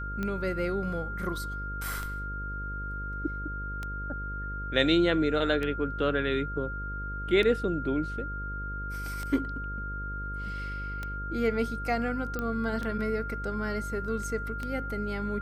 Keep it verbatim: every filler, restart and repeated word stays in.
nube de humo ruso. La niña miró al agricultor y le dijo: ¿quieres un dulce? Y el mexicano no tuvo más remedio que tomar ese dulce porque ya tenía mucho